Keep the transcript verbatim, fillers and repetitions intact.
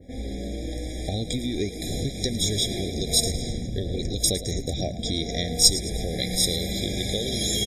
I'll give you a quick demonstration of what it looks like, or what it looks like to hit the hotkey and save recording. So here we go.